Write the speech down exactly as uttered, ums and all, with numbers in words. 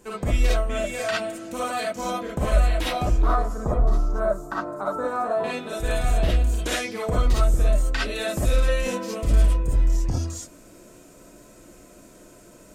I feel in the day, thinking with myself, yeah, silly introvert.